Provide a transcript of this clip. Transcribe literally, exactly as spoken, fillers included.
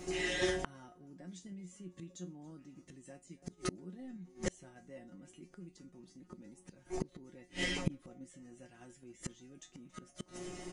A u današnjoj emisiji pričamo o digitalizaciji kulture sa Dejanom Maslikovićem, pomoćnikom ministra kulture i informisanja za razvoj i istraživačke infrastrukture.